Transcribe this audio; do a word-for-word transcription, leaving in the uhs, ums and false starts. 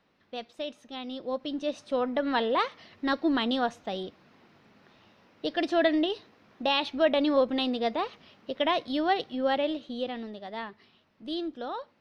Websites కానీ open చేసి చూడడం వల్ల నాకు మనీ వస్తాయి. ఇక్కడ చూడండి డాష్ బోర్డ్ అని ఓపెన్ అయింది కదా, ఇక్కడ యువర్ యూఆర్ఎల్ హియర్ అని ఉంది కదా, దీంట్లో